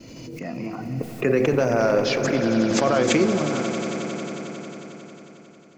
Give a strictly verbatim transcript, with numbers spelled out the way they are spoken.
يعني كده كده شوفي الفرع فين.